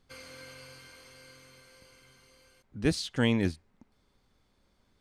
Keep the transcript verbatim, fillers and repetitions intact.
This screen is